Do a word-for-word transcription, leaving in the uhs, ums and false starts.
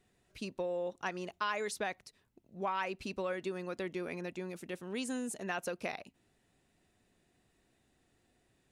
people. I mean, I respect why people are doing what they're doing, and they're doing it for different reasons, and that's okay.